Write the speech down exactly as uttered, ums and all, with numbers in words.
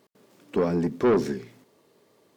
το αλιπόδι.